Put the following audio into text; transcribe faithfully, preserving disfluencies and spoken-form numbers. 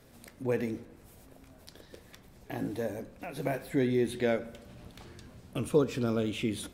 wedding, and uh, that was about three years ago. Unfortunately, she's